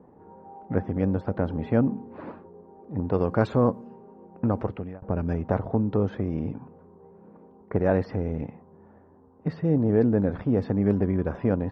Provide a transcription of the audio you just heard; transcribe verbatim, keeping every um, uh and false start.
recibiendo esta transmisión. En todo caso, una oportunidad para meditar juntos y crear ese, ese nivel de energía, ese nivel de vibraciones